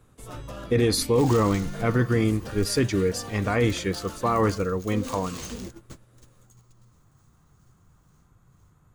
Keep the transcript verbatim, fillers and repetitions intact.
It is slow-growing, evergreen to deciduous and dioecious with flowers that are wind-pollinated.